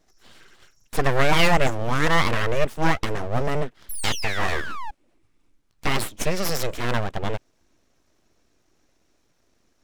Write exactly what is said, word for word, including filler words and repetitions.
to the reality of Lana and our need for it, and the woman at the well. Guys, Jesus' encounter with the woman